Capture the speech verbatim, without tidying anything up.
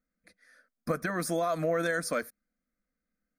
but there was a lot more there, so I